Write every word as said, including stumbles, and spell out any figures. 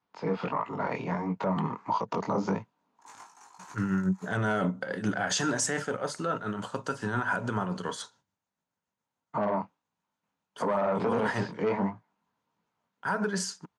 تسافر ولا إيه؟ يعني انت م- مخطط لها ازاي؟ مم، انا عشان اسافر اصلا انا مخطط ان انا هقدم على دراسه. اه. طب هتدرس واروح ايه يعني؟ هدرس